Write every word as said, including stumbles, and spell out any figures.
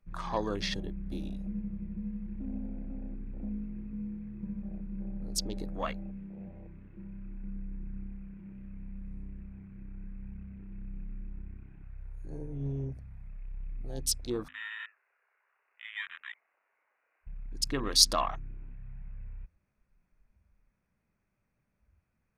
color should it be? Let's make it white. Um, let's give let's give her a star.